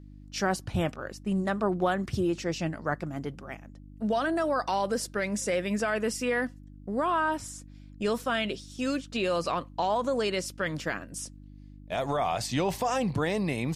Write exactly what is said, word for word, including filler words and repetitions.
Trust Pampers, the number one pediatrician recommended brand. Want to know where all the spring savings are this year? Ross. You'll find huge deals on all the latest spring trends. At Ross, you'll find brand names